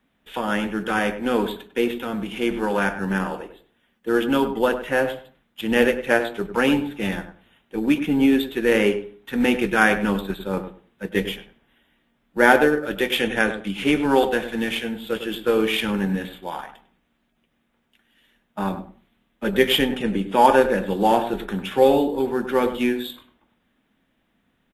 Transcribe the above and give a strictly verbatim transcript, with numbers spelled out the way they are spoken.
find or diagnosed based on behavioral abnormalities. There is no blood test, genetic test, or brain scan that we can use today to make a diagnosis of addiction. Rather, addiction has behavioral definitions such as those shown in this slide. Um, addiction can be thought of as a loss of control over drug use,